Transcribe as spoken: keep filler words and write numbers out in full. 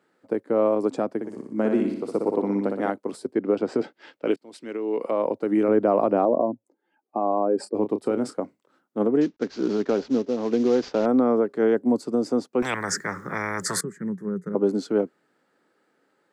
Tak začátek v médiích, to se potom tak nějak prostě ty dveře se tady v tom směru otevíraly dál a dál a, a je z toho to, co je dneska. No dobrý, tak říkal, že jsi měl ten holdingový sen, a tak jak moc se ten sen splnil dneska? A co jsou všechno tvoje teda biznisové